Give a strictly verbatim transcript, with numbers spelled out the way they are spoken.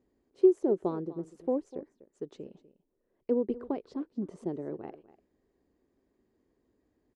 "She is so fond of Missus Forster," said she. "It will be quite shocking to send her away."